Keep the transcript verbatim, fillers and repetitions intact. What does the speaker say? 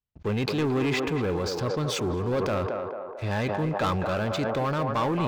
कंपनीतले वरिश्ठ वेवस्थापन सोडून वता हें आयकून कामगारांची तोंडां बावलीं.